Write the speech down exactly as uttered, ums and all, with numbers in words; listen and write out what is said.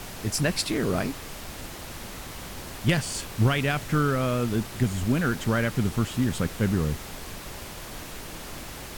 It's next year, right? Yes, right after, uh, because it's winter, it's right after the first year. It's like February.